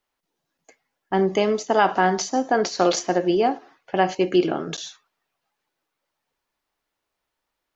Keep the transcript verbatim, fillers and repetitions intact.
En temps de la pansa tan sols servia per a fer pilons.